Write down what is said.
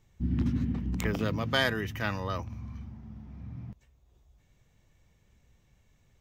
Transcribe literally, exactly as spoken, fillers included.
because uh, my battery's kind of low.